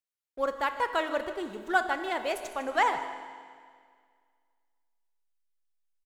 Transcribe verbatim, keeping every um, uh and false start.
ஒரு தட்டை கழுவுறதுக்கு இவ்ளோ தண்ணியா வேஸ்ட் பண்ணுவ?